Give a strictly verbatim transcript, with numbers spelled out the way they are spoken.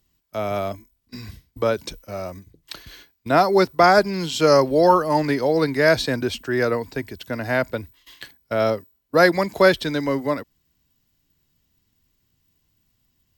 Uh, but um, not with Biden's uh, war on the oil and gas industry. I don't think it's going to happen. Uh, Ray, one question, then we want to.